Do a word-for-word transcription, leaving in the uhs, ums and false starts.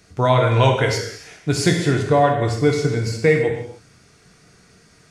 Broad and Locust. The Sixers guard was listed and stable.